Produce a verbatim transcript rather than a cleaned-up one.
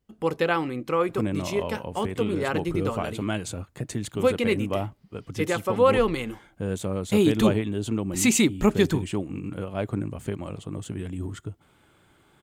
porterà un introito di circa otto miliardi di dollari. Voi che ne dite? Siete a favore o meno? Ehi, tu! Sì, sì, proprio tu!